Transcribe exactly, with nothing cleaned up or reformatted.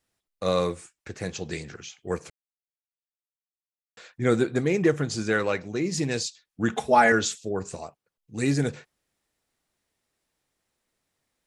of potential dangers or th- you know, the, the main difference is there, like laziness requires forethought. Laziness